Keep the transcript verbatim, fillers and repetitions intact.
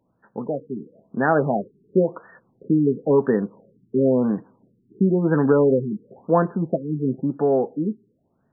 Well, guess what? Now they have six tiers open. In two days in a row, they had twenty thousand people each.